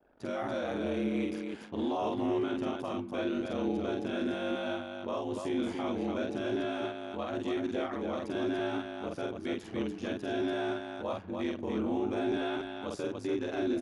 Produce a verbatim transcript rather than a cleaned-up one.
عليك. اللهم تقبل توبتنا واغسل حوبتنا وأجب دعوتنا وثبت حجتنا واهد قلوبنا وسدد